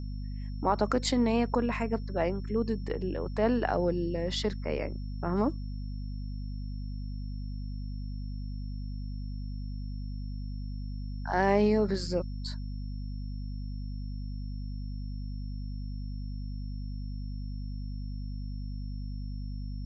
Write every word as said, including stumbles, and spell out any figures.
ما أعتقدش إن هي كل حاجة بتبقى included الأوتيل أو الشركة يعني، فاهمة؟ أيوه بالضبط.